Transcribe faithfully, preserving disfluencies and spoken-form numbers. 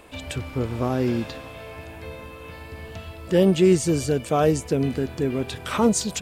to provide. Then Jesus advised them that they were to concentrate